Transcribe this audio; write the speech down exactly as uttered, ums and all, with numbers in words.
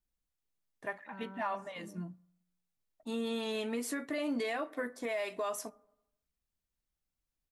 Pra Ah, capital sim. mesmo. E me surpreendeu porque é igual São